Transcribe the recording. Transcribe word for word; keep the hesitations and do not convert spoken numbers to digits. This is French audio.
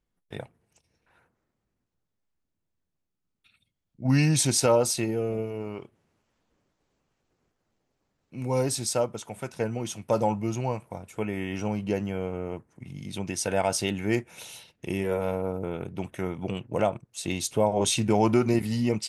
d'ailleurs. Oui, c'est ça, c'est euh, ouais, c'est ça, parce qu'en fait, réellement, ils sont pas dans le besoin, quoi. Tu vois, les, les gens, ils gagnent, euh, ils ont des salaires assez élevés, et euh, donc, euh, bon, voilà, c'est histoire aussi de redonner vie un